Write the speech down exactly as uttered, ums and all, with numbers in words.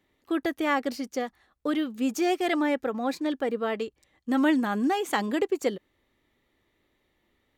കൂട്ടത്തെ ആകർഷിച്ച ഒരു വിജയകരമായ പ്രമോഷണൽ പരിപാടി നമ്മൾ നന്നായി സംഘടിപ്പിച്ചല്ലോ.